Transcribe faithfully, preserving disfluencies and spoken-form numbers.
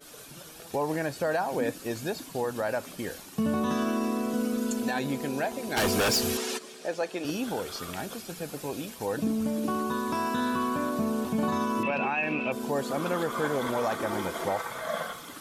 What we're going to start out with is this chord right up here. Now you can recognize this as like an E voicing, right? Just a typical E chord. But I'm, of course, I'm going to refer to it more like I'm in the twelfth.